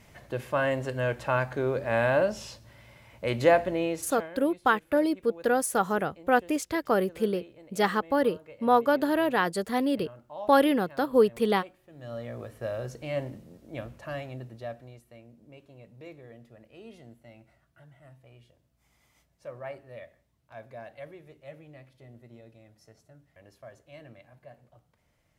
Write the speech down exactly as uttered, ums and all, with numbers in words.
defines an otaku as a Japanese शत्रु पाटलिपुत्र सहर प्रतिष्ठा करिथिले जहा परे मगधर राजधानी रे परिणत होइथिला familiar with those and you know tying into the Japanese thing making it bigger into an Asian thing I'm half Asian so right there I've got every every next gen video game system and as far as anime I've got a